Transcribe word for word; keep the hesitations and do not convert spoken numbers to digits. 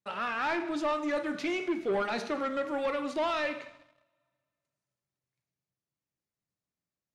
I was on the other team before, and I still remember what it was like.